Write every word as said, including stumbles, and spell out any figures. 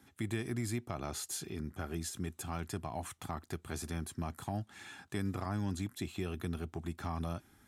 Wie der Élysée-Palast in Paris mitteilte, beauftragte Präsident Macron den dreiundsiebzigjährigen Republikaner